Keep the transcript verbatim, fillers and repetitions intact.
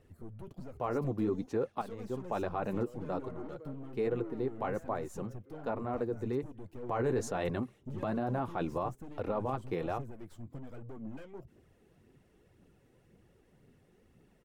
പഴമുപയോഗിച്ച് അനേകം പലഹാരങ്ങൾ ഉണ്ടാക്കുന്നുണ്ട്. കേരളത്തിലെ പഴപ്പായസം, കർണാടകത്തിലെ പഴരസായനം, ബനാന ഹൽവ, റവ കേല